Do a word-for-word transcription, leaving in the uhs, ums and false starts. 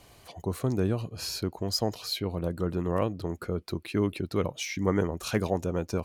francophones d'ailleurs se concentrent sur la Golden Road, donc euh, Tokyo, Kyoto. Alors je suis moi-même un très grand amateur